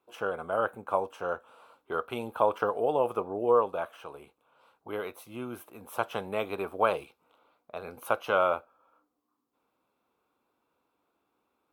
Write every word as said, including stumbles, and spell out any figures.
in American culture, European culture, all over the world actually, where it's used in such a negative way and in such a